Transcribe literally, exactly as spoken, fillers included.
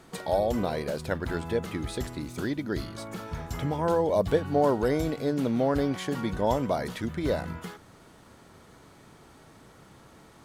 all night as temperatures dip to sixty-three degrees. Tomorrow, a bit more rain in the morning, should be gone by two p m